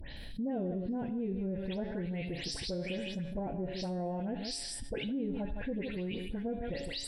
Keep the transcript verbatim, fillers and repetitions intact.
No, it is not you who have directly made this exposure and brought this sorrow on us, but you have critically provoked it.